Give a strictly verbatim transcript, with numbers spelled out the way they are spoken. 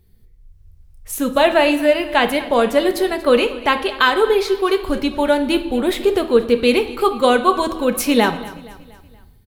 সুপারভাইজারের কাজের পর্যালোচনা করে তাকে আরও বেশি করে ক্ষতিপূরণ দিয়ে পুরস্কৃত করতে পেরে খুব গর্ববোধ করছিলাম।